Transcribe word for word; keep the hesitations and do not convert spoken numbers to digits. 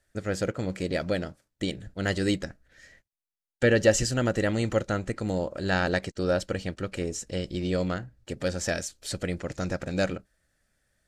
El profesor como que diría, bueno, Tin, una ayudita. Pero ya si es una materia muy importante como la, la que tú das, por ejemplo, que es eh, idioma, que pues, o sea, es súper importante aprenderlo.